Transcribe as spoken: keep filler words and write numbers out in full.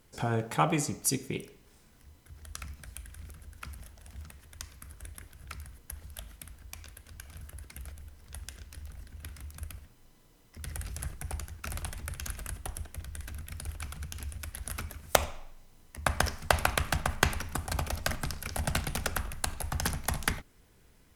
K B siebzig W.